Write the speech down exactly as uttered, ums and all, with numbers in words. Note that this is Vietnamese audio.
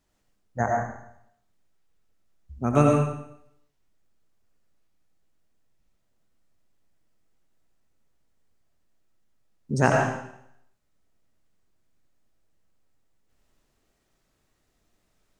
Dạ. À, vâng. Dạ.